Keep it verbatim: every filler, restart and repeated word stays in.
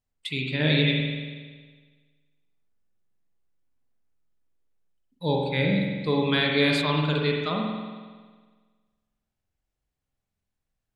ठीक है ये। ओके, तो मैं गैस ऑन कर देता हूँ।